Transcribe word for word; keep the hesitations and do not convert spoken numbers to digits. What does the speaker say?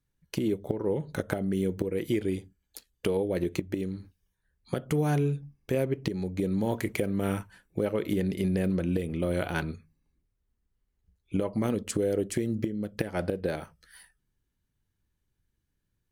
ki i kuru kaka miyo bute iri to wajo ki bim ma twal pe abitimo gin mo keken ma weko in inen maleng loyo an. Lok man ocwero cwiny bim matek adada.